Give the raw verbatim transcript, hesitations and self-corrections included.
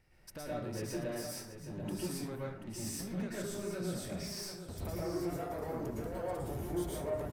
Estado das cidades, do Silva, explica suas ações.